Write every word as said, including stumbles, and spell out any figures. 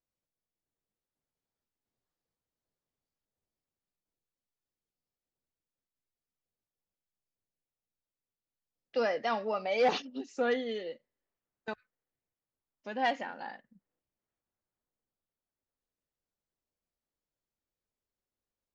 对，但我没有，所以不太想来。